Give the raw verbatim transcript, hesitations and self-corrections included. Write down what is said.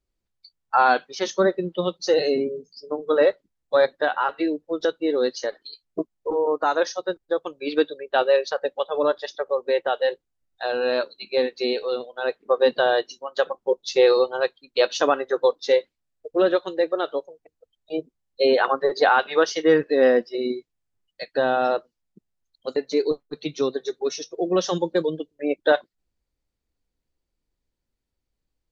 আর বিশেষ করে কিন্তু হচ্ছে এই শ্রীমঙ্গলে কয়েকটা আদি উপজাতি রয়েছে আর কি। তো তাদের সাথে যখন মিশবে তুমি, তাদের সাথে কথা বলার চেষ্টা করবে, তাদের আর ওদিকের যে ও- ওনারা কিভাবে তা জীবনযাপন করছে, ওনারা কি ব্যবসা বাণিজ্য করছে, ওগুলো যখন দেখবে না, তখন কিন্তু তুমি এই আমাদের যে আদিবাসীদের আহ, যে একটা ওদের যে ঐতিহ্য, ওদের যে বৈশিষ্ট্য, ওগুলো সম্পর্কে বন্ধু তুমি একটা